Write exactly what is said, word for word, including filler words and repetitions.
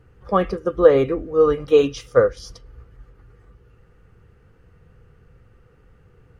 point of the blade will engage first.